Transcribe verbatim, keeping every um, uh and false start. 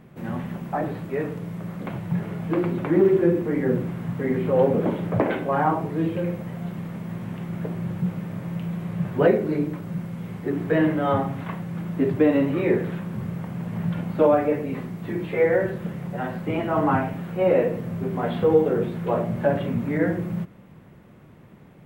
You know, I just give. This is really good for your for your shoulders. Plow position. Lately, it's been uh, it's been in here. So I get these two chairs, and I stand on my head with my shoulders like touching here.